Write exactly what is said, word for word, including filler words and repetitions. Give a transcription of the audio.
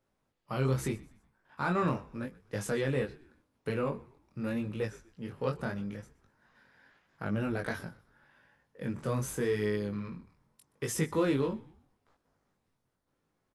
Algo así. Ah, no, no, no, ya sabía leer, pero no en inglés. Y el juego estaba en inglés, al menos la caja. Entonces, ese código